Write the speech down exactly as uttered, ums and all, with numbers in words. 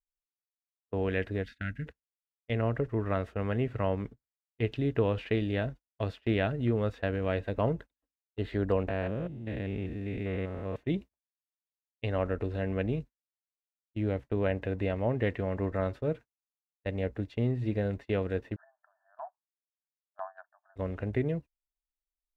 So let's get started. In order to transfer money from Italy to Australia, Austria, you must have a Wise account. If you don't have a free, in order to send money, you have to enter the amount that you want to transfer. Then you have to change the currency of recipient. Now you have to click on continue.